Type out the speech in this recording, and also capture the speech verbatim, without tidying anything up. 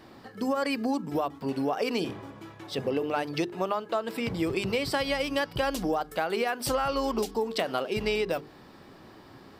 dua ribu dua puluh dua ini. Sebelum lanjut menonton video ini, saya ingatkan buat kalian selalu dukung channel ini